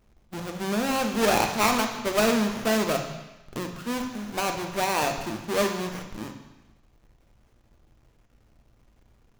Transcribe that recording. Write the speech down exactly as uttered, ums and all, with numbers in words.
You have no idea how much the way you soda increases my desire to hear you speak.